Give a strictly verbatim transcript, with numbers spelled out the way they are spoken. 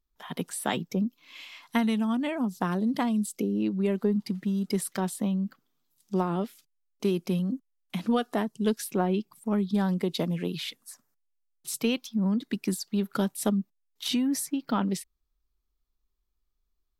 that exciting. And in honor of Valentine's Day, we are going to be discussing love, dating, and what that looks like for younger generations. Stay tuned because we've got some juicy conversations.